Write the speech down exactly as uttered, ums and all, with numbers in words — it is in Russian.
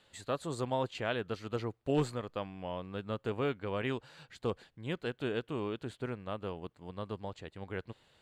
ситуацию замолчали. Даже, даже Познер там на, на ТВ говорил, что нет, эту, эту, эту историю надо, вот, надо молчать. Ему говорят, ну,